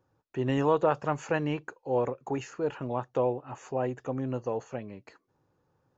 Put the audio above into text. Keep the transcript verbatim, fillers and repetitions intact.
Bu'n aelod o Adran Ffrengig o'r Gweithwyr Rhyngwladol a Phlaid Gomiwnyddol Ffrengig.